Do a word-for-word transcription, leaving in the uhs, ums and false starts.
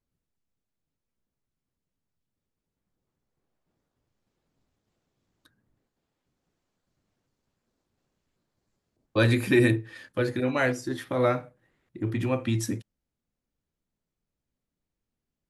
Pode crer. Pode crer, Marcos, deixa eu te falar. Eu pedi uma pizza aqui.